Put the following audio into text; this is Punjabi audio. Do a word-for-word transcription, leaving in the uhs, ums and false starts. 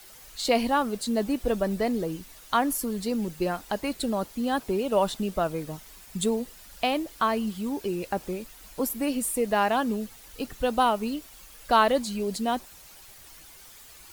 ਸ਼ਹਿਰਾਂ ਵਿੱਚ ਨਦੀ ਪ੍ਰਬੰਧਨ ਲਈ ਅਣਸੁਲਝੇ ਮੁੱਦਿਆਂ ਅਤੇ ਚੁਣੌਤੀਆਂ ਤੇ ਰੌਸ਼ਨੀ ਪਾਵੇਗਾ, ਜੋ ਐੱਨ ਆਈ ਯੂ ਏ ਅਤੇ ਉਸ ਦੇ ਹਿੱਸੇਦਾਰਾਂ ਨੂੰ ਇੱਕ ਪ੍ਰਭਾਵੀ ਕਾਰਜ ਯੋਜਨਾ